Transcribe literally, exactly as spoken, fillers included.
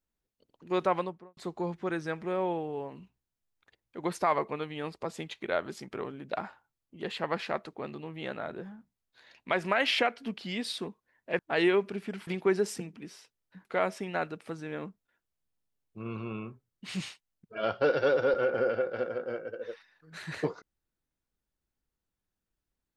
Quando eu tava no pronto-socorro, por exemplo, eu, eu gostava quando vinham uns pacientes graves, assim, pra eu lidar. E achava chato quando não vinha nada. Mas mais chato do que isso, aí eu prefiro vir coisas simples. Ficar sem nada pra fazer mesmo. Uhum.